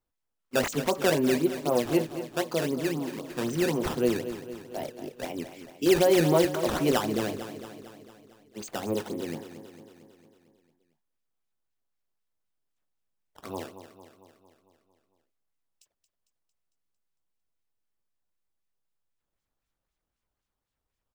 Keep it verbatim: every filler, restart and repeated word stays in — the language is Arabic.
بس فكر ان دي فوازير، فكر ان دي فوازير مصريه. يعني ايه زي المايك اصيل عندنا نستعمله كلنا. اه